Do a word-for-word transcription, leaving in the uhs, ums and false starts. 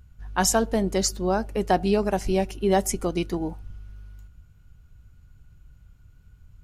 Azalpen testuak eta biografiak idatziko ditugu.